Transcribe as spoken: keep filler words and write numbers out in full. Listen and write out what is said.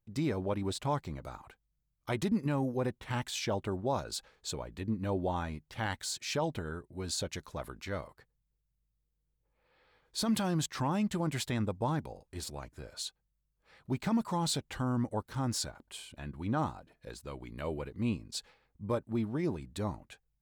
idea what he was talking about. I didn't know what a tax shelter was, so I didn't know why tax shelter was such a clever joke. Sometimes trying to understand the Bible is like this. We come across a term or concept, and we nod as though we know what it means, but we really don't.